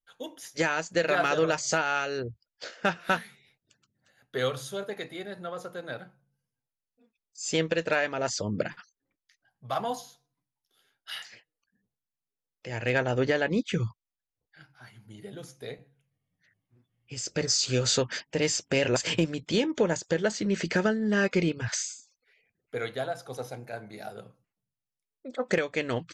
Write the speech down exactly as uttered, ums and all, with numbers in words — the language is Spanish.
Ups, Ya has ya derramado la cerró. sal. Peor suerte que tienes no vas a tener. Siempre trae mala sombra. Vamos. ¿Te ha regalado ya el anillo? Ay, mírelo usted. Es precioso. Tres perlas. En mi tiempo las perlas significaban lágrimas. Pero ya las cosas han cambiado. Yo creo que no.